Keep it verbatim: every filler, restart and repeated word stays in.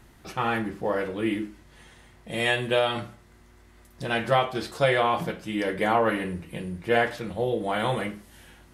time before I had to leave. And uh, then I dropped this clay off at the uh, gallery in, in Jackson Hole, Wyoming.